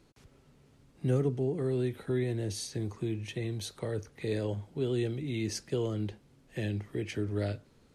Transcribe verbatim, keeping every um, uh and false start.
Notable early Koreanists include James Garth Gale, William E. Skilland, and Richard Rhett.